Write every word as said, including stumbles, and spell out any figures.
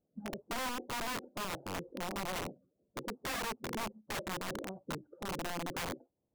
had a small orange fireplace in one wall, with the stars that each spoken by the ashes crumbling on the grate.